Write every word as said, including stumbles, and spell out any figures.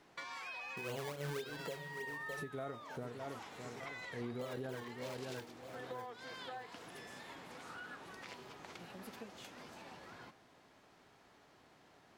Sí, claro, claro, claro, claro. He ido allá, he ido allá, he ido allá.